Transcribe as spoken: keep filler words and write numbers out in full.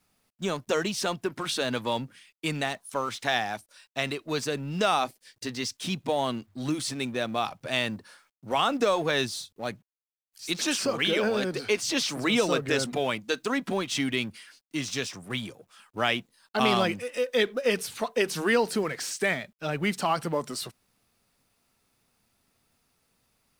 you know, thirty something percent of them in that first half. And it was enough to just keep on loosening them up. And Rondo has, like, it's just so real. It, it's just real so at good. this point. The three point shooting is just real, right? I mean, um, like it, it, it's, it's real to an extent. Like we've talked about this before.